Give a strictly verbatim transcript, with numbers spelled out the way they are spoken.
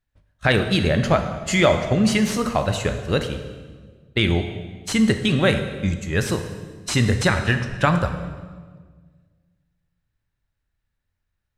还有一连串需要重新思考的选择题，例如新的定位与角色、新的价值主张等。